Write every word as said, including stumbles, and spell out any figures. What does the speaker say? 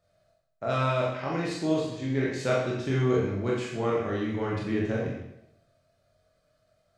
Uh, how many schools did you get accepted to, and which one are you going to be attending?